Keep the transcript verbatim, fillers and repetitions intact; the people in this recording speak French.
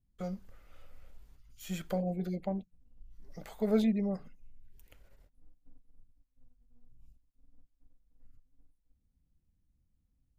Ben, si j'ai pas envie de répondre. Pourquoi? Vas-y, dis-moi.